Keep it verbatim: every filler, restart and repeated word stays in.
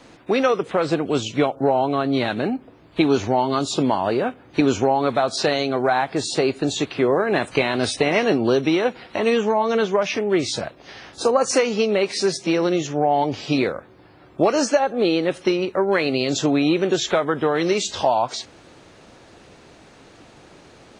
We know the president was wrong on Yemen. He was wrong on Somalia. He was wrong about saying Iraq is safe and secure, and Afghanistan and Libya, and he was wrong on his Russian reset. So let's say he makes this deal and he's wrong here. What does that mean if the Iranians, who we even discovered during these talks,